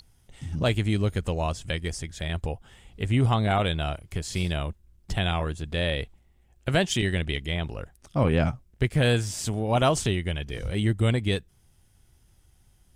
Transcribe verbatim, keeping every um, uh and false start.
Mm-hmm. Like if you look at the Las Vegas example, if you hung out in a casino ten hours a day, eventually you're going to be a gambler. Oh, yeah. Because what else are you going to do? You're going to get